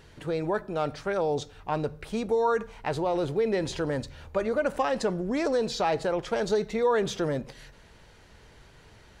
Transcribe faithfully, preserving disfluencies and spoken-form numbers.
between working on trills on the keyboard as well as wind instruments. But you're going to find some real insights that'll translate to your instrument.